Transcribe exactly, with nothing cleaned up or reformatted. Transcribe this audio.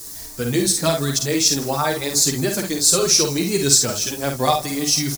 The news coverage nationwide and significant social media discussion have brought the issue